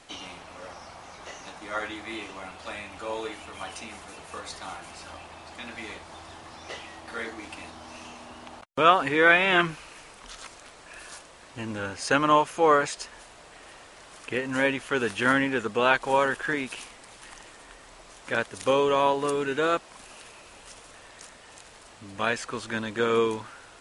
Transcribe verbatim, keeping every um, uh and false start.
game where, at the R D V where I'm playing goalie for my team for the first time. So it's going to be a great weekend. Well, here I am in the Seminole Forest, getting ready for the journey to the Blackwater Creek. Got the boat all loaded up. The bicycle's gonna go